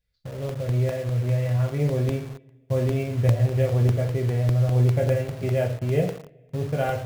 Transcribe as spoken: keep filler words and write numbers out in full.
चलो बढ़िया है बढ़िया। यहाँ भी होली होली दहन जब होलिका की दहन मतलब होलिका दहन की जाती है उस रात